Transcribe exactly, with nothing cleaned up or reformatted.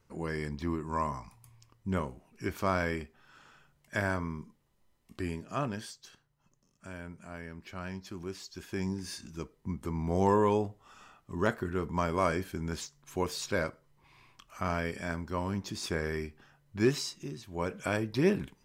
way and do it wrong. No, if I am being honest and I am trying to list the things, the the moral record of my life in this fourth step, I am going to say, this is what I did.